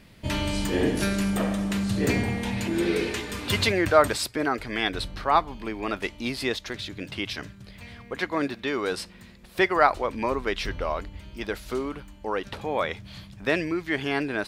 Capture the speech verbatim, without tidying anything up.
Spin. Spin. Good. Teaching your dog to spin on command is probably one of the easiest tricks you can teach him. What you're going to do is figure out what motivates your dog, either food or a toy, then move your hand in a